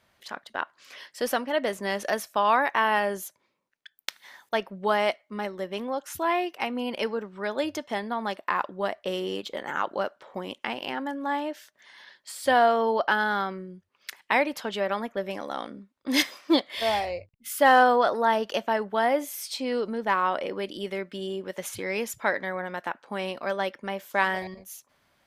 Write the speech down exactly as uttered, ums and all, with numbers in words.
talked about. So some kind of business. As far as like what my living looks like, I mean, it would really depend on like at what age and at what point I am in life. So um I already told you I don't like living alone. Right. So like if I was to move out, it would either be with a serious partner when I'm at that point, or like my friends